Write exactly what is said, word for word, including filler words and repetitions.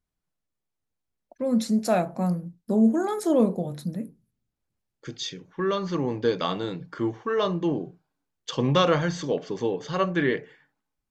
그럼 진짜 약간 너무 혼란스러울 것 같은데? 그치. 혼란스러운데 나는 그 혼란도 전달을 할 수가 없어서 사람들이